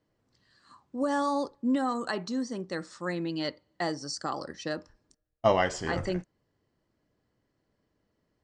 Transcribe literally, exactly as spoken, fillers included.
Well, no, I do think they're framing it as a scholarship. Oh, I see, I okay. think